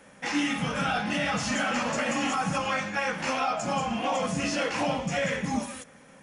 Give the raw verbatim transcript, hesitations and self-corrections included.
Ivre de la bière, je suis un homme, mais ma maison était pour la pomme, moi aussi je comptais tous.